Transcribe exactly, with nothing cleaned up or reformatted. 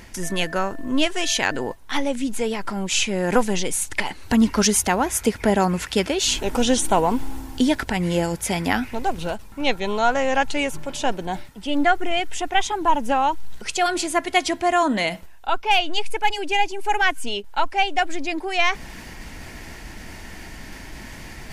z niego nie wysiadł, ale widzę jakąś rowerzystkę. Pani korzystała z tych peronów kiedyś? Ja korzystałam. I jak pani je ocenia? No dobrze, nie wiem, no ale raczej jest potrzebne. Dzień dobry, przepraszam bardzo. Chciałam się zapytać o perony. Okej, okay, nie chce pani udzielać informacji. Okej, okay, dobrze, dziękuję.